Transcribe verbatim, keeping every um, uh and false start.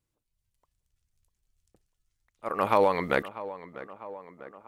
I don't know how long I'm back. How long I'm back. How long I'm back.